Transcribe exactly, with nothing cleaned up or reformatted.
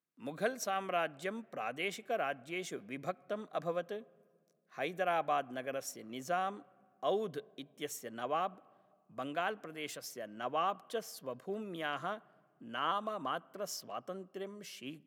मुघल्साम्राज्यं प्रादेशिकराज्येषु विभक्तम् अभवत्। हैदराबाद् नगरस्य निज़ाम्, औध् इत्यस्य नवाब्, बङ्गाल्प्रदेशस्य नवाब् च स्वभूम्याः नाममात्रस्वातन्त्र्यं शी